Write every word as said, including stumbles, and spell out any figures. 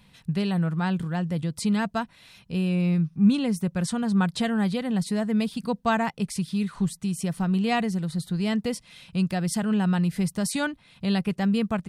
de la Normal Rural de Ayotzinapa. Eh, miles de personas marcharon ayer en la Ciudad de México para exigir justicia. Familiares de los estudiantes encabezaron la manifestación en la que también participaron